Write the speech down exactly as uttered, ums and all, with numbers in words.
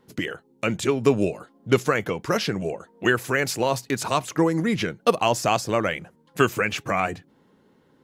beer until the war, the Franco-Prussian War, where France lost its hops-growing region of Alsace-Lorraine for French pride.